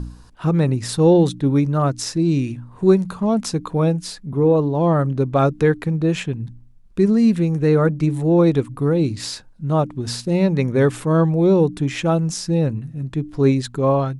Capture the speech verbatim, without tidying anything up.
How many souls do we not see who in consequence grow alarmed about their condition, believing they are devoid of grace, notwithstanding their firm will to shun sin and to please God?